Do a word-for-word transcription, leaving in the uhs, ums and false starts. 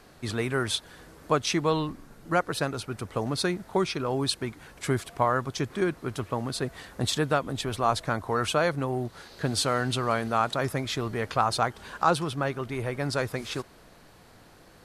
leaders, but she will represent us with diplomacy. Of course, she'll always speak truth to power, but she'd do it with diplomacy, and she did that when she was last Can Quarter, so I have no concerns around that. I think she'll be a class act, as was Michael D. Higgins. I think she'll